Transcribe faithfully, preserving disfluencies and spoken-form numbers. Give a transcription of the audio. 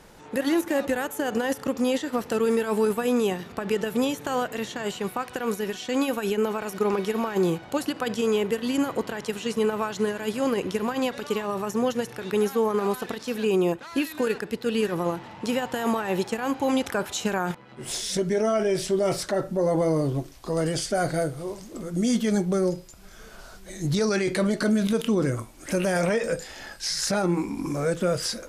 Берлинская операция – одна из крупнейших во Второй мировой войне. Победа в ней стала решающим фактором в завершении военного разгрома Германии. После падения Берлина, утратив жизненно важные районы, Германия потеряла возможность к организованному сопротивлению и вскоре капитулировала. девятое мая ветеран помнит, как вчера. Собирались у нас, как было, было около Рейхстага, митинг был, делали комендатуры. Тогда сам этот